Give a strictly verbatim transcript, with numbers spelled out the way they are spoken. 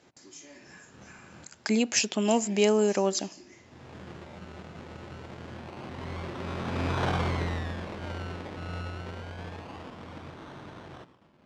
клип шатунов белые розы